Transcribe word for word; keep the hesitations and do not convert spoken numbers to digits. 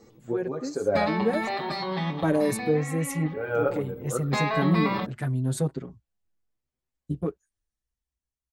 fuertes, duras, para después decir, ok, ese no es el camino, el camino es otro. Y por,